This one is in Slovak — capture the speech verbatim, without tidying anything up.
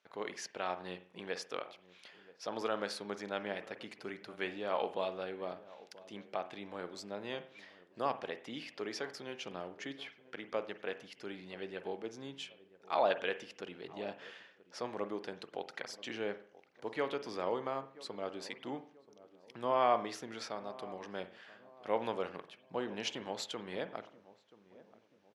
ako ich správne investovať. Samozrejme sú medzi nami aj takí, ktorí to vedia a ovládajú a tým patrí moje uznanie. No a pre tých, ktorí sa chcú niečo naučiť, prípadne pre tých, ktorí nevedia vôbec nič, ale aj pre tých, ktorí vedia, som robil tento podcast. Čiže pokiaľ ťa to zaujíma, som rád, že si tu. No a myslím, že sa na to môžeme rovno vrhnúť. Mojím dnešným hosťom je...